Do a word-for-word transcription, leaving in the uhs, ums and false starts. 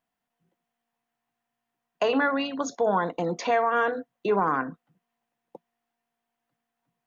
Amery was born in Tehran, Iran.